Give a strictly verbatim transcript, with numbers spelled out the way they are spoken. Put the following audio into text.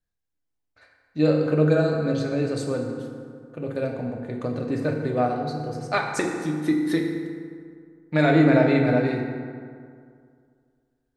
Yo creo que eran mercenarios a sueldos. Creo que eran como que contratistas privados. Entonces, ah, sí, sí, sí, sí. Me la vi, me la vi, me la vi.